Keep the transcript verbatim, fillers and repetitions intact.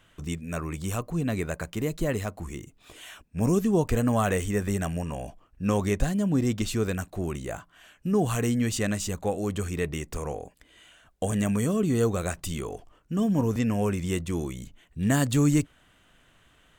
Uthi na rurigi hakuhi na githaka kiria kiari hakuhi. Muruthi wokera no warehire thina muno. No gita nyamu iria ingi ciothe na kuria. No hari inywe ciana ciakwa unjohire ndi toro. O nyamu yorio yaugaga tio. No muruthi no oririe njui. Na njui